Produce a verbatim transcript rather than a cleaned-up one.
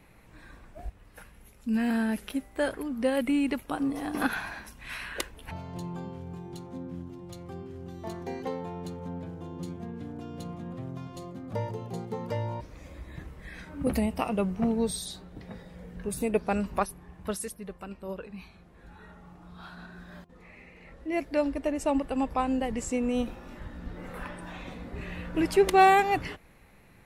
Nah, kita udah di depannya. Oh, ternyata ada bus. Busnya depan, pas persis di depan tower ini. Lihat dong, kita disambut sama panda di sini. Lucu banget.